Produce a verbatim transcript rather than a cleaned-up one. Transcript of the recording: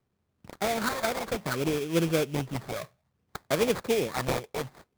I, I don't think that. What, what does that make you feel? I think it's cool. I mean, it's